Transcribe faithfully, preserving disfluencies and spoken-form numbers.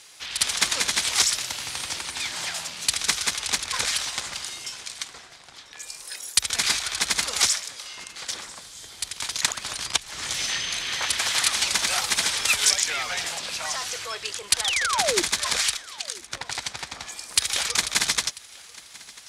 Tactical beacon planted.